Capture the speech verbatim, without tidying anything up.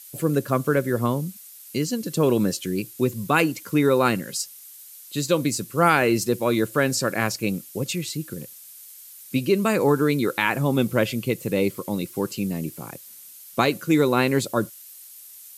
from the comfort of your home isn't a total mystery with Byte clear aligners. Just don't be surprised if all your friends start asking, what's your secret? Begin by ordering your at-home impression kit today for only fourteen ninety-five dollars. Byte clear aligners are